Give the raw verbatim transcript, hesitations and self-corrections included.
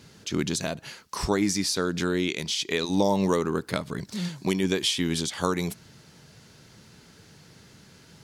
She had just had crazy surgery and she, a long road to recovery. Mm. We knew that she was just hurting